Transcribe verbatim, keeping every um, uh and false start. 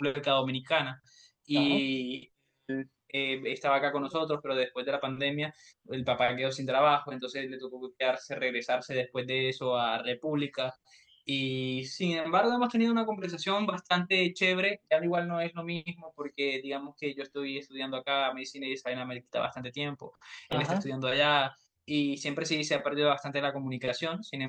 República Dominicana y eh, estaba acá con nosotros, pero después de la pandemia el papá quedó sin trabajo, entonces le tocó quedarse, regresarse después de eso a República. Y sin embargo hemos tenido una conversación bastante chévere. Ya igual no es lo mismo porque digamos que yo estoy estudiando acá medicina y esa vaina me quita bastante tiempo, él Ajá. está estudiando allá y siempre sí se ha perdido bastante la comunicación. Sin